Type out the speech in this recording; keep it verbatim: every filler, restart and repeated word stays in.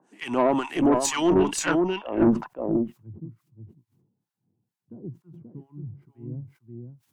enormen Emotionen und gar nicht. Da ist es schon schwer, schwer.